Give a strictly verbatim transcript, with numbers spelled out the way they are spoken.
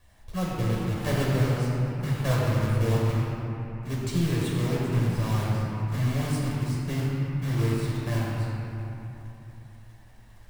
Plugged in at the feather-beds, he fell to the floor. The tears rolled from his eyes and moistened his thin, erased hands.